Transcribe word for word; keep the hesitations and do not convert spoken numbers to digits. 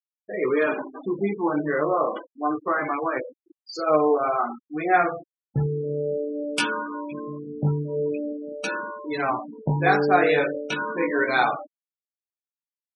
Hey, we have two people in here. Hello. One's probably my wife. So, uh, we have, you know, that's how you figure it out.